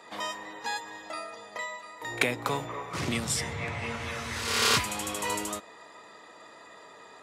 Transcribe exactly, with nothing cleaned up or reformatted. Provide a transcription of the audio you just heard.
Gecko Music.